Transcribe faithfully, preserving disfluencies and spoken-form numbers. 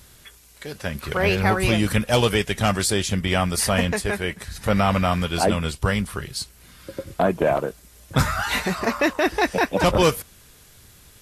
Good, thank you. Great, and how hopefully are you? you can elevate the conversation beyond the scientific phenomenon that is I, known as brain freeze. I doubt it. A couple of